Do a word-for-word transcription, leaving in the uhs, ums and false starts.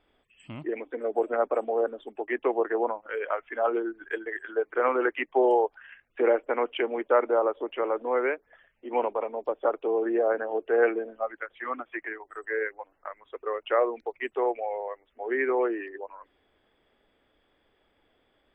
¿Mm? Y hemos tenido oportunidad para movernos un poquito porque, bueno, eh, al final el, el, el entreno del equipo será esta noche muy tarde, a las ocho, a las nueve, y bueno, para no pasar todo el día en el hotel, en la habitación, así que yo creo que, bueno, hemos aprovechado un poquito, hemos movido y, bueno,